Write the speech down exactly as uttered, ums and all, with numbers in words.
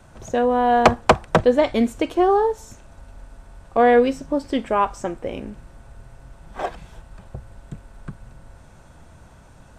So, uh, does that insta-kill us? Or are we supposed to drop something?